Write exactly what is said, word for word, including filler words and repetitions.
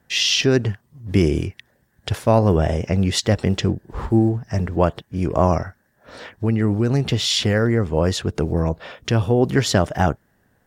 should be to fall away and you step into who and what you are. When you're willing to share your voice with the world, to hold yourself out